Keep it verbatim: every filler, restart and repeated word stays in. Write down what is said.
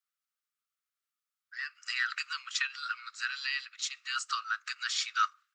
هي الجبنة الموتزاريلا هي اللي بتشد يا اسطى، ولا الجبنة الشيدر؟